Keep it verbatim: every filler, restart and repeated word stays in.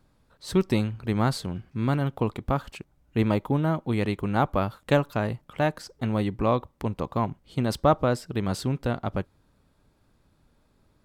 Suting rimasun, manan kolkipachchu. Rimaikuna uyarikunapach kelkai clax n y blog punto com. Hinas papas rimasunta apa